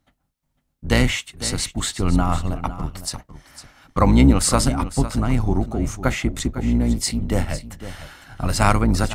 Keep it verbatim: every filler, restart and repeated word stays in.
Déšť se spustil náhle a prudce. Proměnil saze a pot na jeho rukou v kaši připomínající dehet, ale zároveň začal